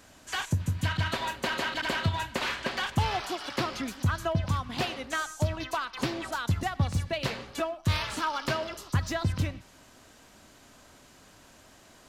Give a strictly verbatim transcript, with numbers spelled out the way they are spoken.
All across the country, I know I'm hated, not only by crews I've devastated. Don't ask how I know, I just can.